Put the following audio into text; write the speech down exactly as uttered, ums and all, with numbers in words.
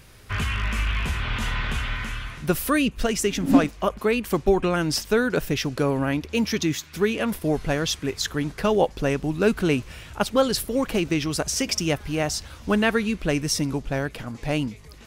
The free PlayStation five upgrade for Borderlands' third official go-around introduced three and four player split-screen co-op playable locally, as well as four K visuals at sixty F P S whenever you play the single-player campaign.